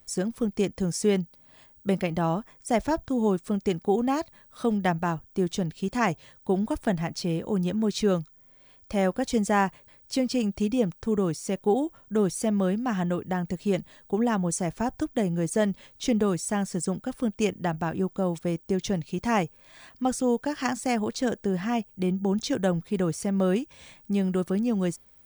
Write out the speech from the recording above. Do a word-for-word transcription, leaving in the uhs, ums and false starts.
dưỡng phương tiện thường xuyên. Bên cạnh đó, giải pháp thu hồi phương tiện cũ nát không đảm bảo tiêu chuẩn khí thải cũng góp phần hạn chế ô nhiễm môi trường. Theo các chuyên gia, chương trình thí điểm thu đổi xe cũ, đổi xe mới mà Hà Nội đang thực hiện cũng là một giải pháp thúc đẩy người dân chuyển đổi sang sử dụng các phương tiện đảm bảo yêu cầu về tiêu chuẩn khí thải. Mặc dù các hãng xe hỗ trợ từ hai đến bốn triệu đồng khi đổi xe mới, nhưng đối với nhiều người